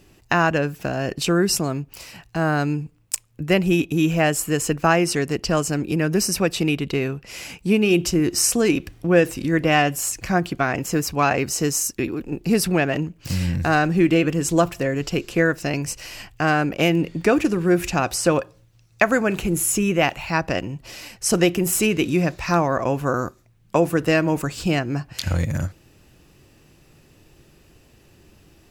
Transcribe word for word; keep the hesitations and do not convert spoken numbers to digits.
out of uh, Jerusalem, um, then he, he has this advisor that tells him, you know, this is what you need to do. You need to sleep with your dad's concubines, his wives, his his women, mm. um, who David has left there to take care of things, um, and go to the rooftops so everyone can see that happen, so they can see that you have power over over them, over him. Oh, yeah.